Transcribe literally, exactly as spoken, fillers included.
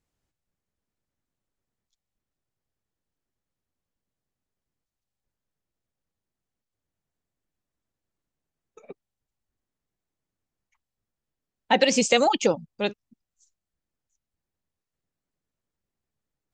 Ay, pero hiciste mucho. Pero